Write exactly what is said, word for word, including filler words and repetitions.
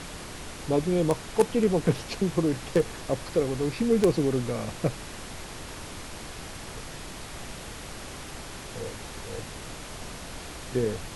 나중에 막 껍질이 벗겨질 정도로 이렇게 아프더라고. 너무 힘을 줘서 그런가. 네. 네.